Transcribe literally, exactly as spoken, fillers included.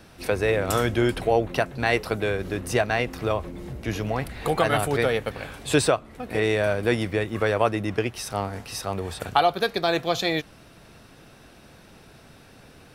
qui faisait un, deux, trois ou quatre mètres de, de diamètre, là, plus ou moins. Gros comme un fauteuil, à peu près. C'est ça. Okay. Et euh, là, il va, il va y avoir des débris qui se, rend, qui se rendent au sol. Alors, peut-être que dans les prochains